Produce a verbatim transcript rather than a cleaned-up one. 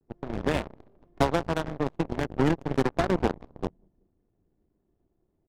보통인데 저같아라는 것이 눈에 보일 정도로 빠르고